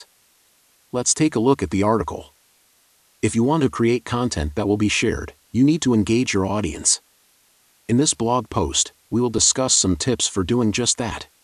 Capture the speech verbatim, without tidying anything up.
Let's take a look at the article. If you want to create content that will be shared, you need to engage your audience. In this blog post, we will discuss some tips for doing just that.